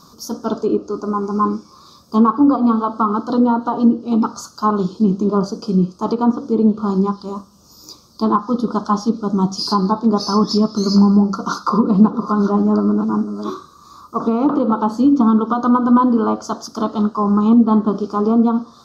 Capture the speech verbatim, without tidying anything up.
seperti itu teman-teman. Dan aku nggak nyangka banget ternyata ini enak sekali. Nih tinggal segini. Tadi kan sepiring banyak ya. Dan aku juga kasih buat majikan, tapi nggak tahu dia belum ngomong ke aku enak apa enggaknya teman-teman. Oke, terima kasih. Jangan lupa teman-teman di like, subscribe, and comment. Dan bagi kalian yang